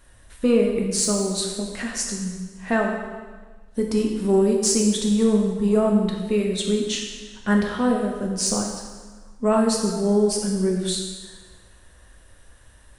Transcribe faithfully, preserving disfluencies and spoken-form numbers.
Fear in souls forecasting hell. The deep void seems to yawn beyond fear's reach, and higher than sight rise the walls and roofs.